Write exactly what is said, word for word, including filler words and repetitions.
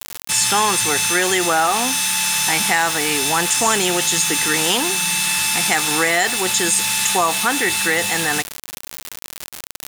Stones work really well. I have a one twenty, which is the green. I have red, which is twelve hundred grit, and then a